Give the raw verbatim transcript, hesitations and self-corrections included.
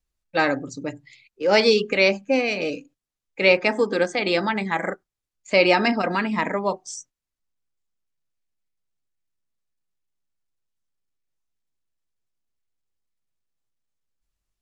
Claro, por supuesto. Y oye, ¿y crees que crees que a futuro sería manejar, sería mejor manejar robots?